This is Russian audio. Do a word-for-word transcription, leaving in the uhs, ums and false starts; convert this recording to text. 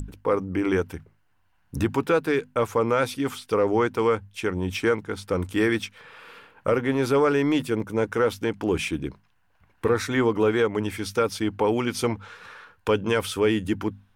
партбилеты. Депутаты Афанасьев, Старовойтова, Черниченко, Станкевич организовали митинг на Красной площади. Прошли во главе манифестации по улицам, подняв свои депутаты